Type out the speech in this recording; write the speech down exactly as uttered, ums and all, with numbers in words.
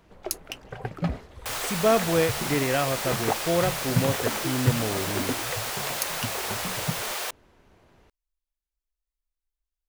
Zimbabwe ndĩrĩ ĩrahota gwĩkũra kuma ũteti-inĩ mũũru.